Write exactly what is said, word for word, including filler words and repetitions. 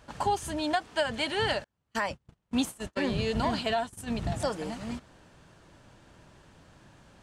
コースになったら出るミスというのを減らすみたいな、そうですね。